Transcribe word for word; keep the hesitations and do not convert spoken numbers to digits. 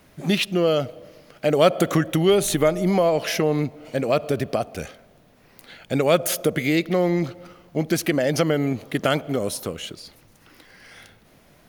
Nicht nur ein Ort der Kultur, sie waren immer auch schon ein Ort der Debatte, ein Ort der Begegnung und des gemeinsamen Gedankenaustausches.